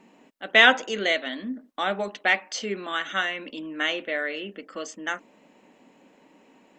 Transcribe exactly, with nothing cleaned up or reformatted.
About eleven, I walked back to my home in Mayberry because nothing